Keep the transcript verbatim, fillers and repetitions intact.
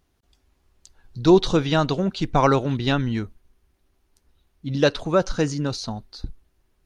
D'autres viendront qui parleront bien mieux. Il la trouva très innocente.